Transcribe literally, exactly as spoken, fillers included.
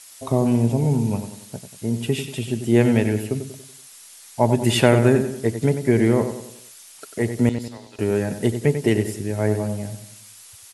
kalmıyor, tamam mı? Yani çeşit çeşit yem veriyorsun. Abi dışarıda ekmek görüyor. Ekmeği saldırıyor yani. Ekmek delisi bir hayvan yani.